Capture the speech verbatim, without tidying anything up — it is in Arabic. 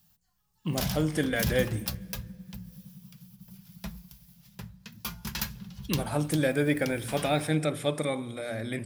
مرحلة الإعدادي. مرحلة الإعدادي كان الفترة، عارف أنت الفترة اللي